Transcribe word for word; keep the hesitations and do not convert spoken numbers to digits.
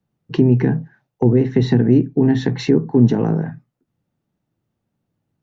química o bé fer servir una secció congelada.